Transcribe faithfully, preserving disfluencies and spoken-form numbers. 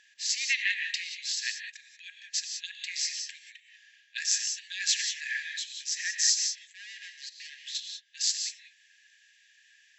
See the end table set with abundance of untasted food, as if the master of the house was his head son, asleep.